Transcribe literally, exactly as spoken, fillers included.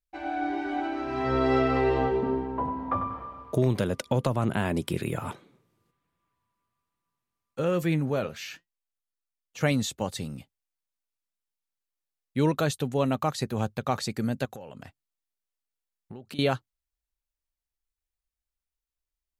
Kuuntelet Otavan äänikirjaa. Irvine Welsh. Trainspotting. Julkaistu vuonna kaksituhattakaksikymmentäkolme. Lukija